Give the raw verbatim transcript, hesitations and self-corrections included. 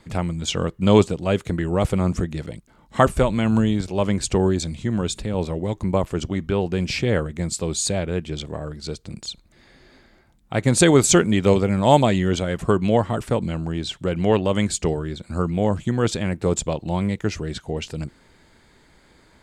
time on this earth knows that life can be rough and unforgiving. Heartfelt memories, loving stories, and humorous tales are welcome buffers we build and share against those sad edges of our existence. I can say with certainty, though, that in all my years I have heard more heartfelt memories, read more loving stories, and heard more humorous anecdotes about Longacres Racecourse than